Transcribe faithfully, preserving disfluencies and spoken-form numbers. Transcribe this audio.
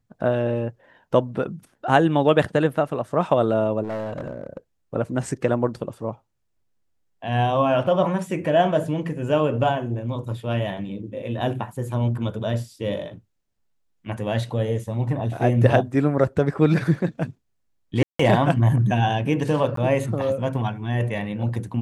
آه طب هل الموضوع بيختلف بقى في الافراح ولا ولا ولا في نفس الكلام برضه في الافراح؟ آه، هو يعتبر نفس الكلام، بس ممكن تزود بقى النقطة شوية. يعني ال- الألف حاسسها ممكن ما تبقاش ما تبقاش كويسة، ممكن ألفين ادي بقى. هديله مرتبي كله. ليه يا عم؟ انت اكيد بتقبض كويس، انت حاسبات ومعلومات، يعني ممكن تكون